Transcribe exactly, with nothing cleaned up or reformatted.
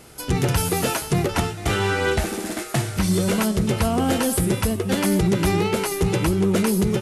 Yaman kara sikat